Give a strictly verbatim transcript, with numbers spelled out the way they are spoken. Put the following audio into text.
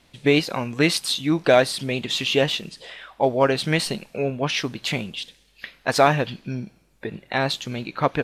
based on lists you guys made of suggestions, or what is missing, or what should be changed. As I have been asked to make a copy